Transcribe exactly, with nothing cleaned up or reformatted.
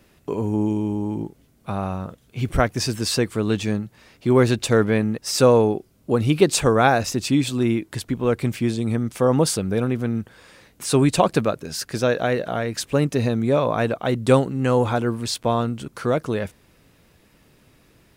who uh, he practices the Sikh religion. He wears a turban. So when he gets harassed, it's usually because people are confusing him for a Muslim. They don't even... So we talked about this because I, I, I explained to him, yo, I, I don't know how to respond correctly.